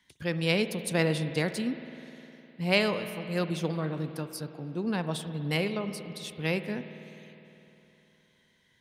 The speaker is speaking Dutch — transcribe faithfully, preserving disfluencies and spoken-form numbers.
premier tot tweeduizend dertien. Heel ik vond ik heel bijzonder dat ik dat, eh, kon doen. Hij was toen in Nederland om te spreken.